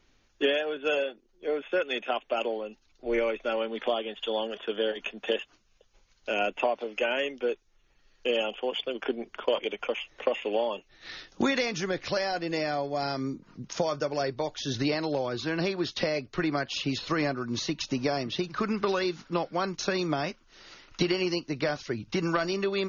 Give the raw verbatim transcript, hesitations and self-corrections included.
Yeah, it was a it was certainly a tough battle, and we always know when we play against Geelong, it's a very contested uh, type of game, but yeah, unfortunately, we couldn't quite get across, across the line. We had Andrew McLeod in our um, five double A box as the analyser, and he was tagged pretty much his three hundred sixty games. He couldn't believe not one teammate did anything to Guthrie. Didn't run into him,